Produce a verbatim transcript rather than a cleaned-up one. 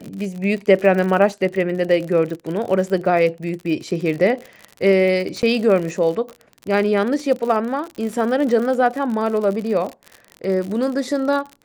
biz büyük depremde, Maraş depreminde de gördük bunu. Orası da gayet büyük bir şehirde. Ee, şeyi görmüş olduk. Yani yanlış yapılanma insanların canına zaten mal olabiliyor. Ee, bunun dışında